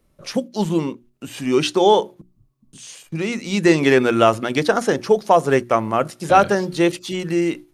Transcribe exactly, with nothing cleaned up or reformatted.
çok uzun sürüyor. İşte o süreyi iyi dengelemeleri lazım. Yani geçen sene çok fazla reklam vardı ki zaten Evet. Jeff Keighley